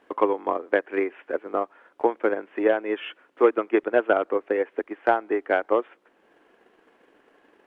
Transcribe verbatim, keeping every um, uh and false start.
alkalommal vett részt ezen a konferencián, és tulajdonképpen ezáltal fejezte ki szándékát azt,